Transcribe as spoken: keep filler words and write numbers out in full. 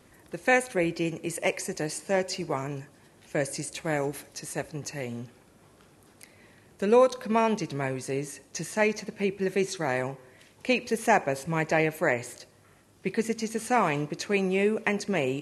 The first reading is Exodus thirty-one, verses twelve to seventeen. The Lord commanded Moses to say to the people of Israel, "Keep the Sabbath, my day of rest, because it is a sign between you and me